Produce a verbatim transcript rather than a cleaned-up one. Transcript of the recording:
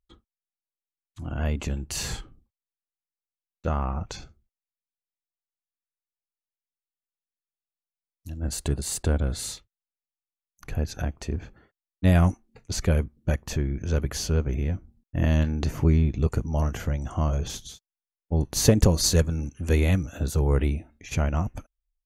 Agent start. And let's do the status. Okay, it's active. Now, let's go back to Zabbix server here. And if we look at monitoring hosts, well, CentOS seven V M has already shown up.